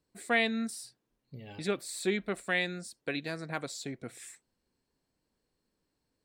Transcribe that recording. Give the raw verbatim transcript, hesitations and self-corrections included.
friends. Yeah. He's got super friends, but he doesn't have a super... F-